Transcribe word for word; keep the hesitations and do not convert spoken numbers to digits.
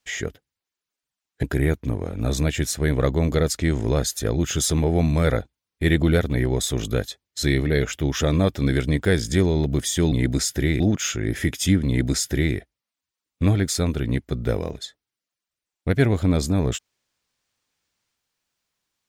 счет. Конкретного назначить своим врагом городские власти, а лучше самого мэра, и регулярно его осуждать, заявляя, что уж она-то наверняка сделала бы все и быстрее, лучше, эффективнее и быстрее. Но Александра не поддавалась. Во-первых, она знала, что